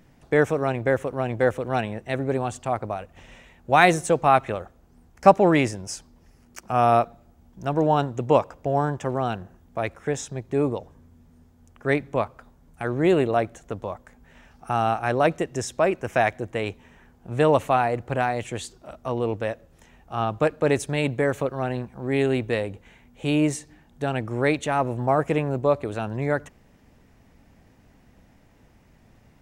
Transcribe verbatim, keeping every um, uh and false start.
Barefoot running, barefoot running, barefoot running. Everybody wants to talk about it. Why is it so popular? A couple reasons. Uh, number one, the book, Born to Run by Chris McDougall. Great book. I really liked the book. Uh, I liked it despite the fact that they vilified podiatrists a, a little bit. Uh, but, but it's made barefoot running really big. He's done a great job of marketing the book. It was on the New York Times.